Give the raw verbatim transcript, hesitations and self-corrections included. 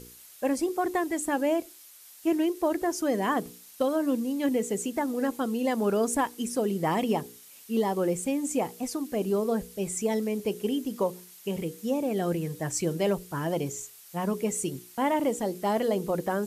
Pero es importante saber que no importa su edad, todos los niños necesitan una familia amorosa y solidaria, y la adolescencia es un periodo especialmente crítico que requiere la orientación de los padres. Claro que sí. Para resaltar la importancia